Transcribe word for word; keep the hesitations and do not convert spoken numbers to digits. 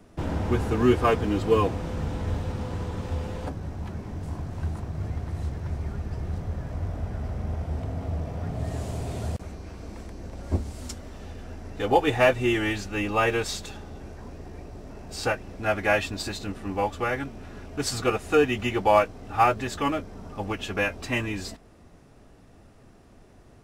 with the roof open as well. Okay, what we have here is the latest sat navigation system from Volkswagen. This has got a thirty gigabyte hard disk on it, of which about ten is